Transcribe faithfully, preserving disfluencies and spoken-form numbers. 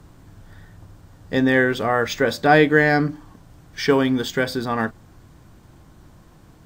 And there's our stress diagram showing the stresses on our